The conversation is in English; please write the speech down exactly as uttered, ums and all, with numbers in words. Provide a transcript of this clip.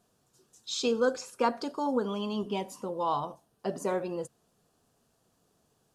She looked skeptical when leaning against the wall, observing the